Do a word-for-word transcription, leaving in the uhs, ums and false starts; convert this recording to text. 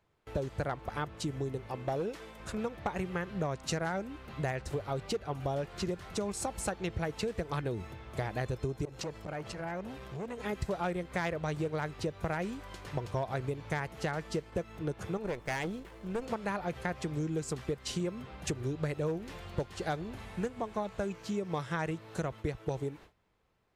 từ trạm áp chỉ mùi nâng ẩm bal không bạc ri man đỏ trơn để vừa ao chết ẩm bal chỉ đẹp châu sắp sạch này play chơi tiếng on nụ cả đại tu tiên chết play trơn muốn nâng ai vừa ao riêng cài đã bài dương lang chết play bằng co ao miền ca cháo chết tức nực nông riêng cái nâng ban đa ao ca chủng ngư lơ sùng biệt chiếm chủng ngư bè đấu bọc ấn nâng bằng co tới chia mà hai đi cọp bẹt bò viên